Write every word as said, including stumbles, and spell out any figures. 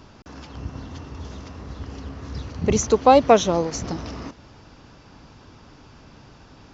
приступай пожалуйста